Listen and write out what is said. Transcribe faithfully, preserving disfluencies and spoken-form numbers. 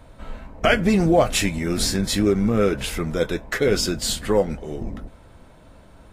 I've been watching you since you emerged from that accursed stronghold.